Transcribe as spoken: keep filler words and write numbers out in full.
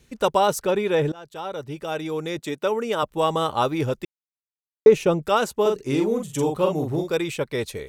તપાસ કરી રહેલા ચાર અધિકારીઓને ચેતવણી આપવામાં આવી હતી કે તે શંકાસ્પદ એવું જ જોખમ ઊભું કરી શકે છે.